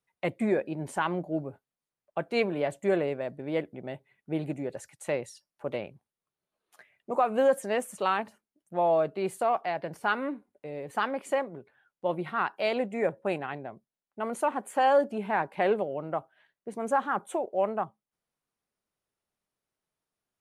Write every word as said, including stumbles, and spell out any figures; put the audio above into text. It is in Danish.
af dyr i den samme gruppe. Og det vil jeres dyrlæge være behjælpelig med, hvilke dyr, der skal tages på dagen. Nu går vi videre til næste slide, hvor det så er den samme, øh, samme eksempel, hvor vi har alle dyr på en ejendom. Når man så har taget de her kalverunder, hvis man så har to runder,